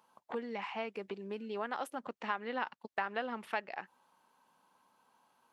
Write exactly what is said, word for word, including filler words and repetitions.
كل حاجة بالملي، وانا اصلا كنت هعمل لها كنت عامله لها مفاجأة.